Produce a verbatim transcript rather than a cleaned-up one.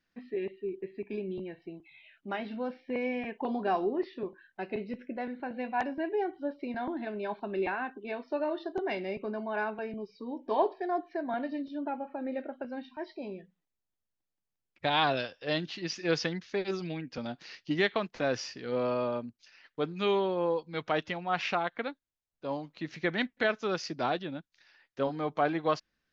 Esse, esse, esse climinha, assim. Mas você, como gaúcho, acredito que deve fazer vários eventos, assim, não? Reunião familiar, porque eu sou gaúcha também, né? E quando eu morava aí no sul, todo final de semana a gente juntava a família para fazer um churrasquinho. Cara, antes eu sempre fiz muito, né? O que que acontece? Eu, ah, quando meu pai tem uma chácara, então que fica bem perto da cidade, né? Então meu pai ele gosta